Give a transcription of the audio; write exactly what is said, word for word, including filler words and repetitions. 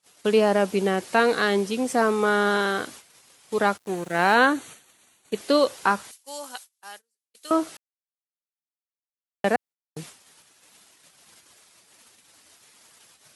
pelihara binatang, anjing sama kura-kura, itu aku harus itu